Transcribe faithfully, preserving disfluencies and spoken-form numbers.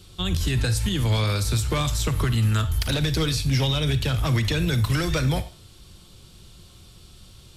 qui est à suivre ce soir sur Colline. La météo à l'issue du journal avec un, un week-end globalement